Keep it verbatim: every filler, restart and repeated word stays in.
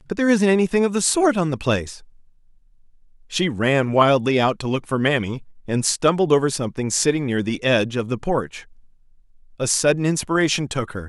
but there isn't anything of the sort on the place." She ran wildly out to look for Mammy and stumbled over something sitting near the edge of the porch. A sudden inspiration took her.